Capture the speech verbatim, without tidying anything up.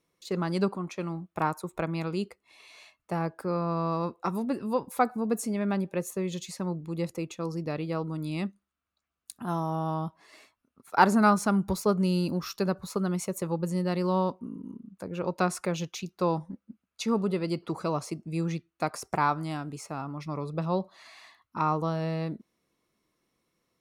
ešte má nedokončenú prácu v Premier League. Tak a vôbec, vo, fakt vôbec si neviem ani predstaviť, že či sa mu bude v tej Chelsea dariť alebo nie. Uh, v Arsenal sa mu posledný, už teda posledné mesiace vôbec nedarilo, takže otázka, že či to, či ho bude vedieť Tuchel asi využiť tak správne, aby sa možno rozbehol, ale